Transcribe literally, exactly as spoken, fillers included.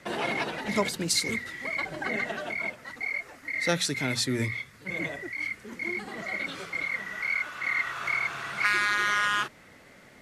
It helps me sleep. It's actually kind of soothing.